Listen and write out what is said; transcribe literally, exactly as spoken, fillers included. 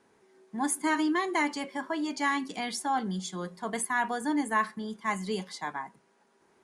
مستقیما در جبهه‌های جنگ ارسال میشد تا به سربازان زخمی تزریق شود.